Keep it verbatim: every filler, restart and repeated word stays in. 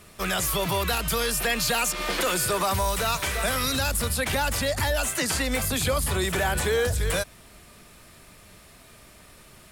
Na swoboda to jest ten czas, to jest nowa moda. Na co czekacie? Elastyczny miksu siostru i braci.